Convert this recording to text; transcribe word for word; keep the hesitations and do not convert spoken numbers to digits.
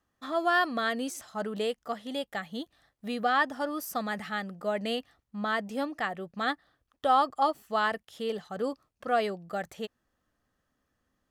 अथवा मानिसहरूले कहिलेकाहीँ विवादहरू समाधान गर्ने माध्यमका रूपमा टग अफ वार खेलहरू प्रयोग गर्थे।